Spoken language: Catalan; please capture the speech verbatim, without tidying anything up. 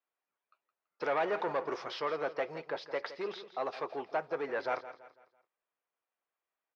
Treballa com a professora de tècniques tèxtils a la Facultat de Belles Arts.